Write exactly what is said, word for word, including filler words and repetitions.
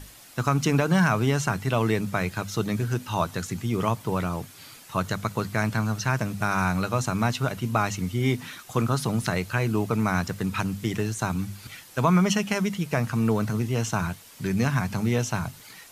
แต่ความจริงแล้วเนื้อหาวิทยาศาสตร์ที่เราเรียนไปครับส่วนหนึ่งก็คือถอดจากสิ่งที่อยู่รอบตัวเราถอดจากปรากฏการณ์ทางธรรมชาติต่างๆแล้วก็สามารถช่วยอธิบายสิ่งที่คนเขาสงสัยใคร่รู้กันมาจะเป็นพันปีเลยซ้ำแต่ว่ามันไม่ใช่แค่วิธีการคำนวณทางวิทยาศาสตร์หรือเนื้อหาทางวิทยาศาสตร์